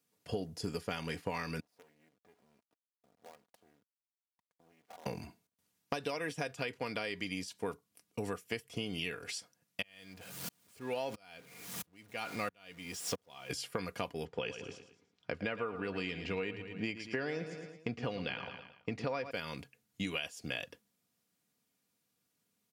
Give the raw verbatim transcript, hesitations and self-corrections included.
pulled to the family farm, and so you didn't want to leave home. My daughter's had type one diabetes for over fifteen years, and through all that, we've gotten our diabetes supplies from a couple of places. I've never really enjoyed the experience until now, until I found U S Med.